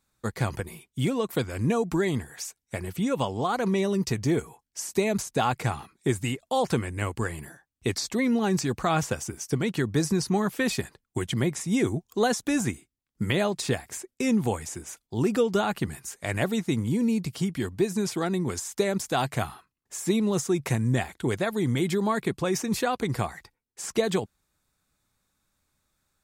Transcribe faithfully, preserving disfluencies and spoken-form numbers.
or company, you look for the no-brainers. And if you have a lot of mailing to do, Stamps dot com is the ultimate no-brainer. It streamlines your processes to make your business more efficient, which makes you less busy. Mail checks, invoices, legal documents, and everything you need to keep your business running with Stamps dot com. Seamlessly connect with every major marketplace and shopping cart. Schedule